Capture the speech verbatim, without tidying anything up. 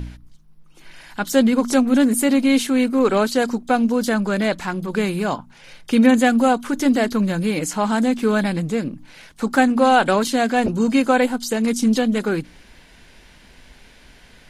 앞서 미국 정부는 세르게이 쇼이구 러시아 국방부 장관의 방북에 이어 김 위원장과 푸틴 대통령이 서한을 교환하는 등 북한과 러시아 간 무기 거래 협상이 진전되고 있다.